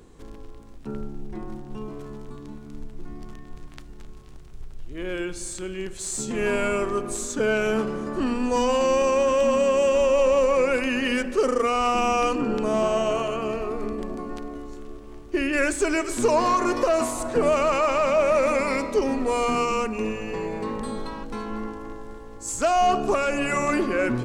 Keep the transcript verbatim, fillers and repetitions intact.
Если в сердце ноет рана, если взор тоска туманит, запою я